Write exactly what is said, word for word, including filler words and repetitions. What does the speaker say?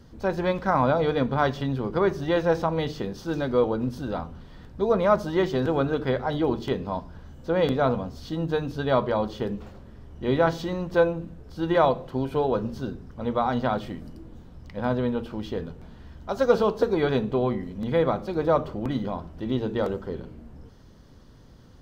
在这边看好像有点不太清楚，可不可以直接在上面显示那个文字啊？如果你要直接显示文字，可以按右键哈、哦。这边有一个叫什么新增资料标签，有一家新增资料图说文字啊，你把它按下去，哎，它这边就出现了。啊，这个时候这个有点多余，你可以把这个叫图例哈 delete 掉就可以了。